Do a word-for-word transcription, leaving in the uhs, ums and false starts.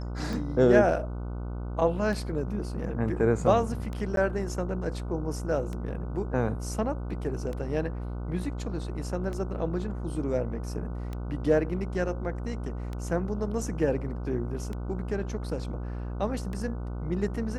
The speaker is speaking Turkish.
Evet. Ya Allah aşkına diyorsun yani. Bir- Enteresan. Bazı fikirlerde insanların açık olması lazım yani. Bu Evet. sanat bir kere zaten. Yani müzik çalıyorsun. İnsanlara zaten amacın huzur vermek senin. Bir gerginlik yaratmak değil ki. Sen bundan nasıl gerginlik duyabilirsin? Bu bir kere çok saçma. Ama işte bizim milletimizin